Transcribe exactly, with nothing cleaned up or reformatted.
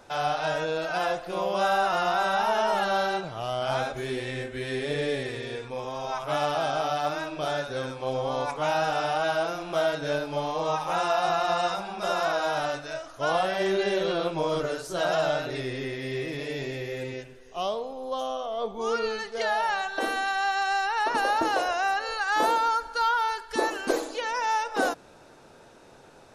الأكوان حبيبي محمد محمد محمد خير المرسلين الله